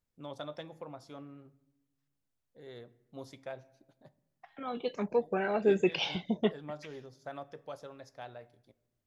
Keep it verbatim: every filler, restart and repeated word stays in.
No, o sea, no tengo formación eh, musical. No, yo tampoco, nada más desde que... Es, es más de oídos, o sea, no te puedo hacer una escala de que